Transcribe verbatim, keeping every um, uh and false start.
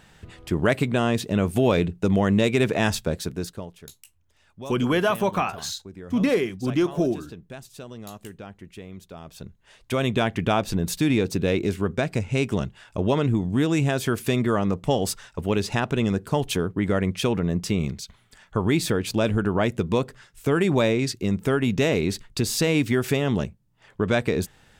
to recognize and avoid the more negative aspects of this culture. For the weather forecast, today will be cold. And best-selling author Doctor James Dobson. Joining Doctor Dobson in studio today is Rebecca Hagelin, a woman who really has her finger on the pulse of what is happening in the culture regarding children and teens. Her research led her to write the book thirty Ways in thirty days to Save Your Family. Rebecca is